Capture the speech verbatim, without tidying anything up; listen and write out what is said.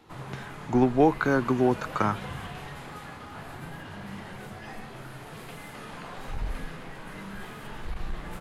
Глубокая глотка.